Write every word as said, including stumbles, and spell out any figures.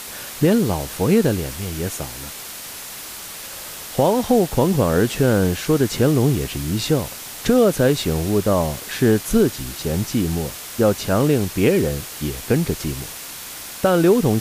连老佛爷的脸面也扫了。皇后款款而劝，说的乾隆也是一笑，这才醒悟到是自己嫌寂寞，要强令别人也跟着寂寞。但刘统